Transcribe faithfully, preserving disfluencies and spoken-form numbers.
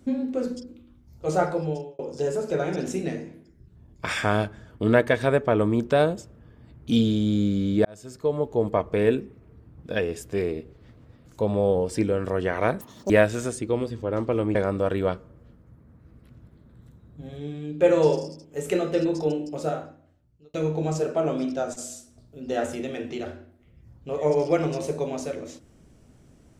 Mm, Pues, o sea, como de esas que dan en el cine. Ajá, una caja de palomitas y haces como con papel, este, como si lo enrollaras y haces así como si fueran palomitas pegando arriba. Mm, pero es que no tengo con, o sea, no tengo cómo hacer palomitas de así de mentira. No, o bueno, no sé cómo hacerlas.